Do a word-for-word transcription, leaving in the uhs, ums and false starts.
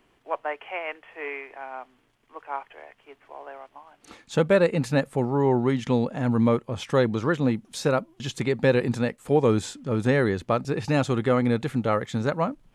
what they can to um, look after our kids while they're online. So Better Internet for Rural, Regional and Remote Australia was originally set up just to get better internet for those those areas, but it's now sort of going in a different direction. Is that right?